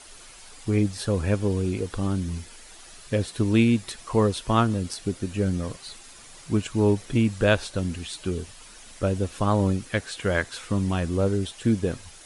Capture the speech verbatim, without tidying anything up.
weighed so heavily upon me as to lead to correspondence with the generals, which will be best understood by the following extracts from my letters to them